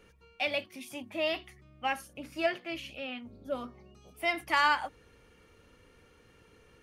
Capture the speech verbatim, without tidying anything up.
Elektrizität, was hielt dich in so fünf Tagen.